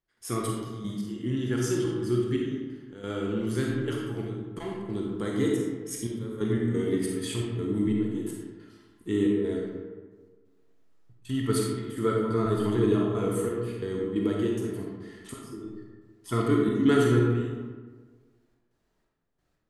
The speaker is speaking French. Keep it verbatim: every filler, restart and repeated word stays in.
C'est un truc qui, qui est universel, genre les autres pays euh, nous admirent pour notre pain, pour notre baguette, ce qui nous a valu euh, l'expression euh, oui, oui, baguette. Et euh, puis, parce que dès que tu vas croiser un étranger, il va dire euh, French, euh, oui, baguette. Enfin, tu vois, c'est c'est un peu l'image de notre pays.